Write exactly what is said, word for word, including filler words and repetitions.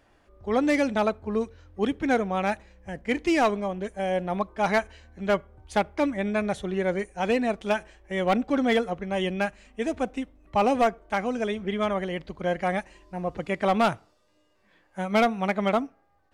குழந்தைகள் நலக்குழு உறுப்பினருமான கிருத்தி அவங்க வந்து நமக்காக இந்த சட்டம் என்னென்ன சொல்கிறது, அதே நேரத்தில் வன்கொடுமைகள் அப்படின்னா என்ன, இதை பற்றி பல வ தகவல்களையும் விரிவான வகையில் எடுத்துக்கூட இருக்காங்க. நம்ம இப்போ கேட்கலாமா? மேடம் வணக்கம். மேடம்